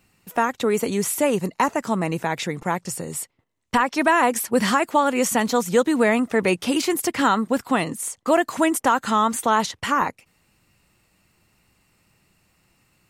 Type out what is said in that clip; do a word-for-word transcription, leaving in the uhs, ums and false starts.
Factories that use safe and ethical manufacturing practices. Pack your bags with high-quality essentials you'll be wearing for vacations to come with Quince. Go to quince.com slash pack